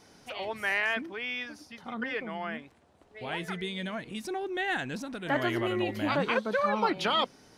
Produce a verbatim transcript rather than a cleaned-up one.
This old man, please. He's pretty annoying. Why is he being annoying? He's an old man. There's nothing annoying about an old man. I'm doing my job.